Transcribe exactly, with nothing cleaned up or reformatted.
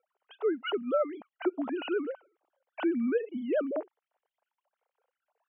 Stoi przed nami, czy uwierzymy? Czy my jemu?